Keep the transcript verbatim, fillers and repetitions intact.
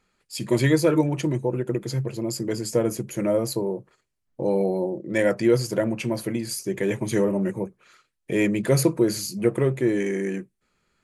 Si consigues algo mucho mejor, yo creo que esas personas, en vez de estar decepcionadas o, o negativas, estarán mucho más felices de que hayas conseguido algo mejor. Eh, en mi caso, pues yo creo que